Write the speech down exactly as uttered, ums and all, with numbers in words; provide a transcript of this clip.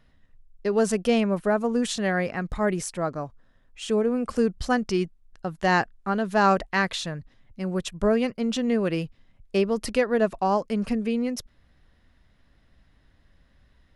It was a game of revolutionary and party struggle, sure to include plenty of that unavowed action in which brilliant ingenuity, able to get rid of all inconvenience,